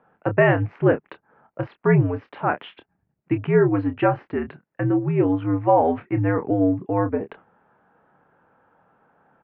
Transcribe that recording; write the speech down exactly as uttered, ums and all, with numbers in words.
A band slipped, a spring was touched, the gear was adjusted, and the wheels revolve in their old orbit.